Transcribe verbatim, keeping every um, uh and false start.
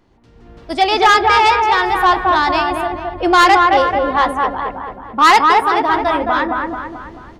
तो चलिए जानते हैं छियानवे साल पुराने इस इमारत के इतिहास के बारे में। भारत के संविधान का निर्माण